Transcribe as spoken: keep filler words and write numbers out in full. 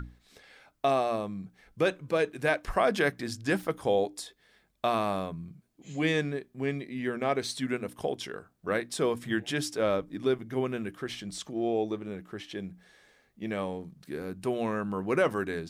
Um, but but that project is difficult um, when when you're not a student of culture, right? So if you're just uh, you live going into Christian school, living in a Christian, you know, uh, dorm or whatever it is,